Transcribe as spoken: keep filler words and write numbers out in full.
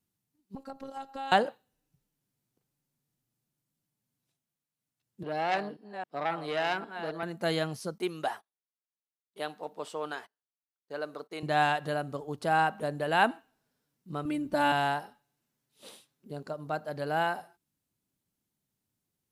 akal dan orang yang dan wanita yang setimbang, yang proporsional dalam bertindak, dalam berucap dan dalam meminta. Yang keempat adalah